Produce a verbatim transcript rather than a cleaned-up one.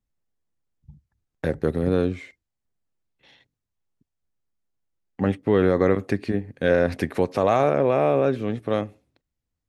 É, pior que é verdade. Mas, pô, eu agora vou ter que, é, ter que voltar lá, lá, lá de longe pra,